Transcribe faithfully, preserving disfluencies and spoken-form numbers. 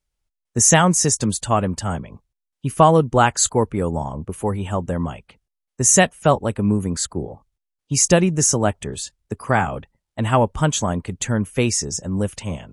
The sound systems taught him timing. He followed Black Scorpio long before he held their mic. The set felt like a moving school. He studied the selectors, the crowd, and how a punchline could turn faces and lift hands.